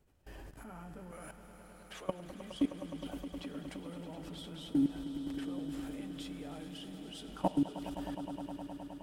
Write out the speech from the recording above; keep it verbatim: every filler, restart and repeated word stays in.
Uh, there were twelve territorial officers and twelve N T Os. It was a